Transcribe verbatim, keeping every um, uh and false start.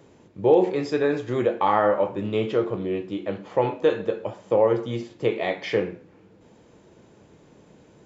Both incidents drew the ire of the nature community and prompted the authorities to take action.